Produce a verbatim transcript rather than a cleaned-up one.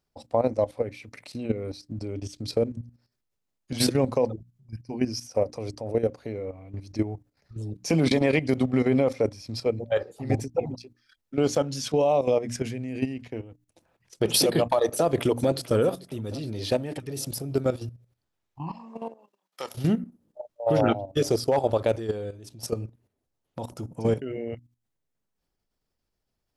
On se parlait la dernière fois avec je sais plus qui euh, de les Simpsons. J'ai vu encore des, des stories. Ça. Attends, je vais t'envoyer après euh, une vidéo. Tu sais, le générique de W neuf là, des Simpsons. Ouais, Ils mettaient ça le le samedi soir euh, avec ce générique. euh, mais tu sais Super que je bien. parlais de ça avec Lokman tout à l'heure, et il m'a dit, je n'ai jamais regardé les Simpsons de ma vie. Oh, t'as vu? Du coup, je le Oh. fais ce soir, on va regarder euh, les Simpsons. Partout. Tu sais Ouais. que